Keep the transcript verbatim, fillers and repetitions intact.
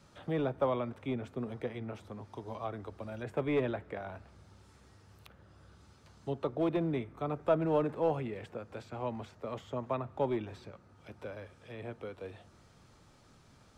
Millä tavalla nyt kiinnostunut enkä innostunut koko aurinkopaneeleista vieläkään. Mutta kuitenkin kannattaa minua nyt ohjeistaa tässä hommassa, että osaan panna koville se, että ei, ei höpötä.